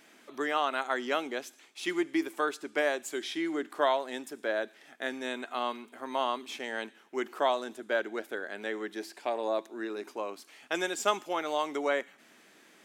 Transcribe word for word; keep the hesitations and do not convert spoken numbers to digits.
Brianna, our youngest, she would be the first to bed, so she would crawl into bed, and then um, her mom, Sharon, would crawl into bed with her, and they would just cuddle up really close. And then at some point along the way,